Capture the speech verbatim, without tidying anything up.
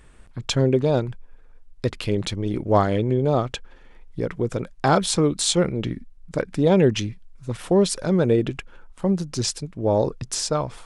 I turned again. It came to me, why I knew not, yet with an absolute certainty that the energy, the force emanated from the distant wall itself.